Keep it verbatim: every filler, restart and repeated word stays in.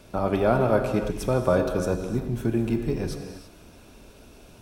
Ariane-Rakete zwei weitere Satelliten für den G P S.